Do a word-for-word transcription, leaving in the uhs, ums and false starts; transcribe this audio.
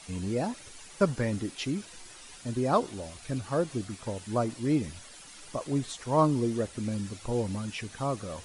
ENIAC, the Bandit Chief, and the Outlaw can hardly be called light reading, but we strongly recommend the poem on Chicago.